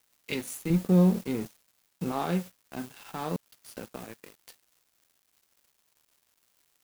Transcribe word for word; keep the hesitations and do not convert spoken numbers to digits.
Its sequel is Life and How to Survive It.